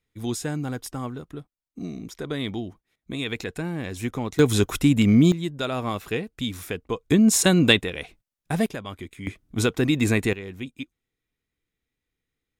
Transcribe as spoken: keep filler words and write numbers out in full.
Vos scènes dans la petite enveloppe, là, hum, c'était bien beau. Mais avec le temps, ce vieux compte-là vous a coûté des milliers de dollars en frais, puis vous ne faites pas une scène d'intérêt. Avec la banque Q, vous obtenez des intérêts élevés et